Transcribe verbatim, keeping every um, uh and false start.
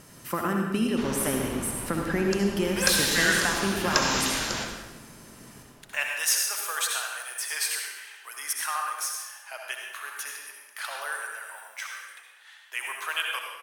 For unbeatable savings, from premium gifts to show-stopping flowers. And this is the first time in its history where these comics have been printed in color in their own trade. They were printed